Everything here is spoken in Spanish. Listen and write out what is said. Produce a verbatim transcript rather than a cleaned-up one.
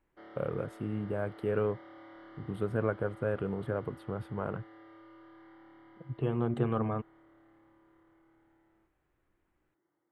La verdad, sí, ya quiero incluso hacer la carta de renuncia la próxima semana. Entiendo, entiendo, hermano.